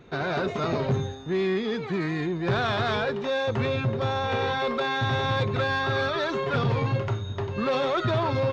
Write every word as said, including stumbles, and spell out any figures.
विधि व्याज विवादग्रस्तौ लोकौ